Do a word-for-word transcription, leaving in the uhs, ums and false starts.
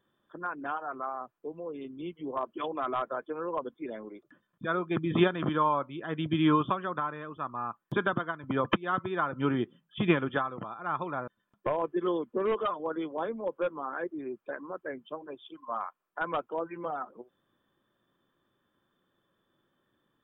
ခဏနားတာလားဘုံမို့ရင်နီးပြူဟာပြောင်းတာလားဒါကျွန်တော်တို့ကမကြည့်နိုင်ဘူးလေဆရာတို့ K P C ကနေပြီးတော့ဒီ I D P တွေကိုစောင့်ရှောက်ထားတဲ့ဥစ္စာမှာစစ်တပ်ဘက်ကနေပြီးတော့ဖိအားပေးတာမျိုးတွေရှိတယ်လို့ကြားလို့ပါအဲ့ဒါဟုတ်လားဟောဒီလိုတို့တို့ကဟိုဒီဝိုင်းမော်ဘက်မှာအဲ့ဒီတိုင်မတိုင်ချောင်းနဲ့ရှိမှာအဲ့မှာကောဒီမှာ